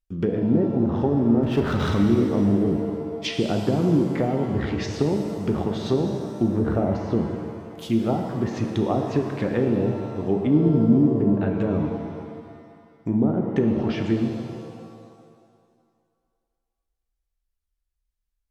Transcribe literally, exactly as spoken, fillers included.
באמת נכון מה שחכמים אמרו, שאדם ניכר בכיסו, בחוסו ובכעסו, כי רק בסיטואציות כאלה רואים מי בן אדם. ומה אתם חושבים?